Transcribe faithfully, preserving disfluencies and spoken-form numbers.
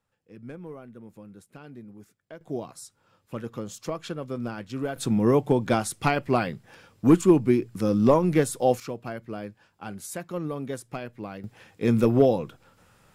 a memorandum of understanding with ECOWAS for the construction of the Nigeria to Morocco gas pipeline, which will be the longest offshore pipeline and second longest pipeline in the world.